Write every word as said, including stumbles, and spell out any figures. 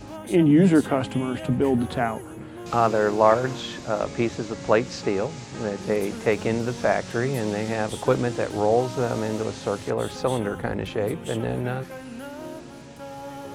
end user customers to build the tower? Uh, they're large uh, pieces of plate steel that they take into the factory, and they have equipment that rolls them into a circular cylinder kind of shape, and then uh,